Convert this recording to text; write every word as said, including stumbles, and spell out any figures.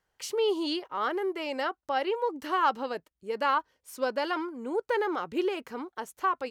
लक्ष्मीः आनन्देन परिमुग्धा अभवत् यदा स्वदलं नूतनं अभिलेखम् अस्थापयत्।